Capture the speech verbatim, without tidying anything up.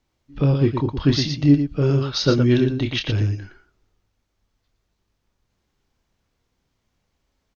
par et co-présidé par Samuel Dickstein.